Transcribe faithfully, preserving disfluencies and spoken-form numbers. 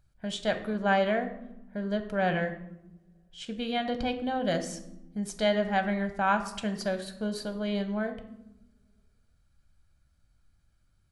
Her step grew lighter, her lip redder. She began to take notice, instead of having her thoughts turn so exclusively inward.